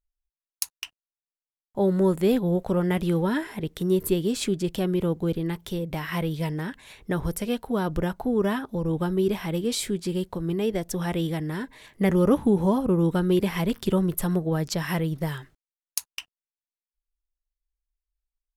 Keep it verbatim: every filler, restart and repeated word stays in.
Ũmũthĩ gũgũkorwo na riũa rĩkinyĩtie gĩcunjĩ kĩa mĩrongo ĩrĩ na kenda harĩ igana na ũhotekeku wa mbura kuura ũrũgamĩire harĩ gĩcunjĩ gĩa ikũmi na ithatũ harĩ igana, naruo rũhuho rũrũgamĩire harĩ kilomita mũgwanja harĩ ithaa.